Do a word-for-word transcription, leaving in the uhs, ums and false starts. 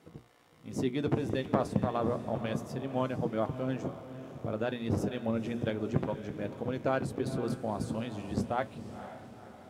Em seguida, o presidente passa a palavra ao mestre de cerimônia, Romeu Arcanjo, para dar início à cerimônia de entrega do diploma de mérito comunitário às pessoas com ações de destaque